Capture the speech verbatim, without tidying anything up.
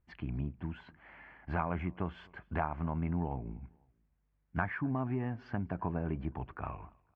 mýtus, záležitost dávno minulou. Na Šumavě jsem takové lidi potkal.